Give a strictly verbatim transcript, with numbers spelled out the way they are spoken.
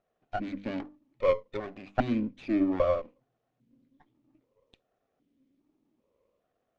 do you think that it would be fitting to uh,